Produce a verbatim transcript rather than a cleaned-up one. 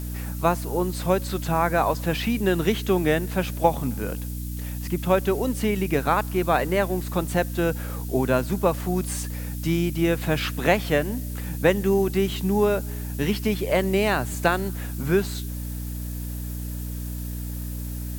was uns heutzutage aus verschiedenen Richtungen versprochen wird. Es gibt heute unzählige Ratgeber, Ernährungskonzepte oder Superfoods, die dir versprechen, wenn du dich nur richtig ernährst, dann wirst